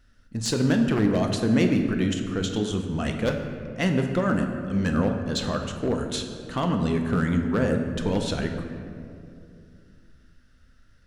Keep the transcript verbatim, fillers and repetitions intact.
In sedimentary rocks, there may be produced crystals of mica and of garnet, a mineral as hard as quartz, commonly occurring in red twelve-sided